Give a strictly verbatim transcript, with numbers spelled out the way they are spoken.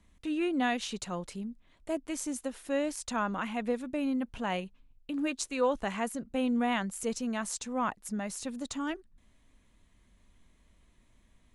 Do you know, she told him, that this is the first time I have ever been in a play in which the author hasn't been round setting us to rights most of the time?